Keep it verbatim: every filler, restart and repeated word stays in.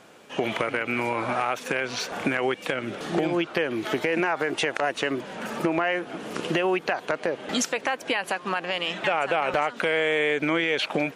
Cumpărăm, nu, astăzi ne uităm. Cum? Ne uităm, că nu avem ce facem, numai de uitat, atât. Inspectați piața cum ar veni. Da, da, dacă nu e scump,